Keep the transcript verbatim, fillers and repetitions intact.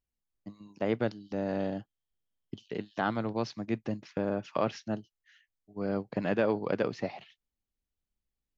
من اللعيبة ال- اللي عملوا بصمة جدا في في أرسنال، و- وكان أداؤه أداؤه ساحر.